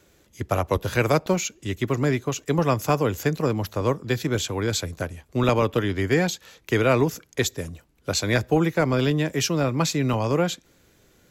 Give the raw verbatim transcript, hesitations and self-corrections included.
Y para proteger datos y equipos médicos hemos lanzado el Centro Demostrador de Ciberseguridad Sanitaria, un laboratorio de ideas que verá la luz este año. La sanidad pública madrileña es una de las más innovadoras